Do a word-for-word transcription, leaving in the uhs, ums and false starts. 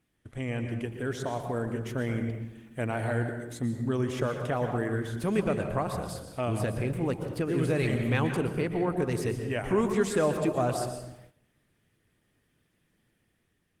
Japan to get their software and get trained, and I hired some really sharp calibrators. Tell me about that process. Um, was that painful? Like, tell me, was, was that a mountain of paperwork, or they said, yeah. prove yourself to us?